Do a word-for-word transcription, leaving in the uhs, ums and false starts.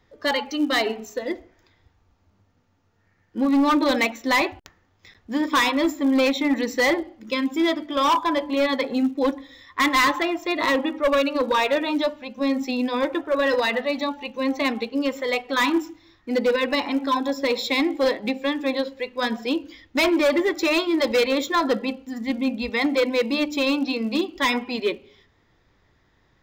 correcting by itself. Moving on to the next slide. This is the final simulation result. You can see that the clock and the clear are the input, and as I said, I will be providing a wider range of frequency. In order to provide a wider range of frequency, I am taking a select lines in the divide by encounter section for the different ranges of frequency. When there is a change in the variation of the bits visibly given, there may be a change in the time period.